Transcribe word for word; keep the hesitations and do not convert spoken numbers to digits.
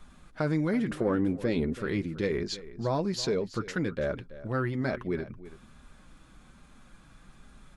Having waited for him in vain for eighty days, Raleigh sailed for Trinidad, where he met with him.